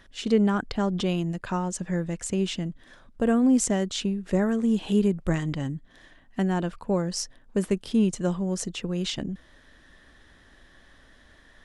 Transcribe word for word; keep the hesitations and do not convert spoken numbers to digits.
She did not tell Jane the cause of her vexation, but only said she verily hated Brandon, and that, of course, was the key to the whole situation.